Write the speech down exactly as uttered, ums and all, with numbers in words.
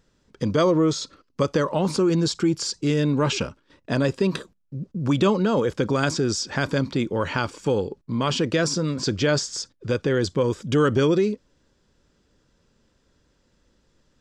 in Belarus, but they're also in the streets in Russia. And I think we don't know if the glass is half empty or half full. Masha Gessen suggests that there is both durability